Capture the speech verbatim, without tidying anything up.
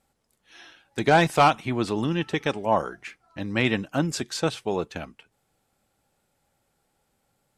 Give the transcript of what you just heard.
The guy thought he was a lunatic at large, and made an unsuccessful attempt.